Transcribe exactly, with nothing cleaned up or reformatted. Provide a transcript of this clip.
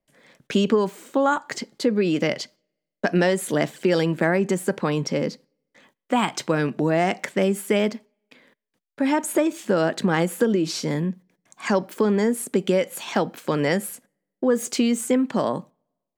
People flocked to read it, but most left feeling very disappointed. That won't work, they said. Perhaps they thought my solution, helpfulness begets helpfulness, was too simple.